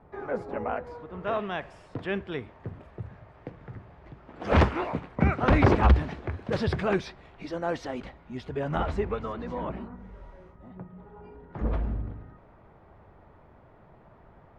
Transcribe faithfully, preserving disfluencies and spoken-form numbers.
Mister Max. Put them down, Max. Gently. Police, Captain. This is Klaus. He's on our side. Used to be a Nazi, but not anymore.